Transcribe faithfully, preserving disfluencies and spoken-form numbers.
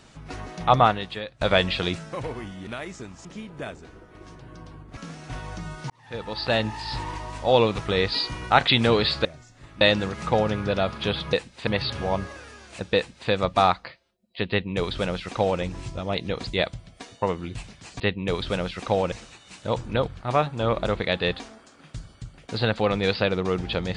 I manage it, eventually. Oh, yeah. Nice and he does it. Purple scents all over the place. I actually noticed that in the recording that I've just missed one a bit further back, which I didn't notice when I was recording. I might notice, yeah, probably didn't notice when I was recording. No, no, have I? No, I don't think I did. There's another one on the other side of the road which I missed.